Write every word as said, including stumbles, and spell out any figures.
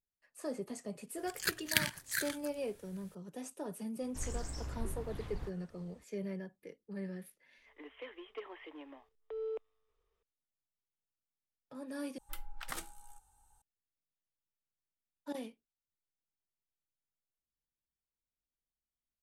そうですね、確かに哲学的な視点で見ると、なんか私とは全然違った感想が出てくるのかもしれないなって思います。Le service des renseignements. あ、ないではい。